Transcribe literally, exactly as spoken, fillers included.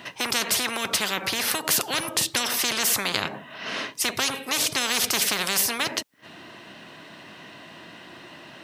hinter Timo Therapiefuchs und noch vieles mehr. Sie bringt nicht nur richtig viel Wissen mit,